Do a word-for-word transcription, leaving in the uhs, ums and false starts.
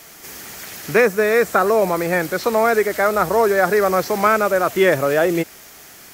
desde esa loma, mi gente. Eso no es de que cae un arroyo ahí arriba, no, eso mana de la tierra, de ahí mismo.